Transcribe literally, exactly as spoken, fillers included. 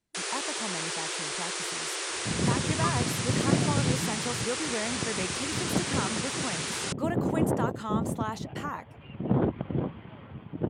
Ethical manufacturing practices. Pack your bags with high-quality essentials you'll be wearing for vacations to come with Quince. Go to quince dot com slash pack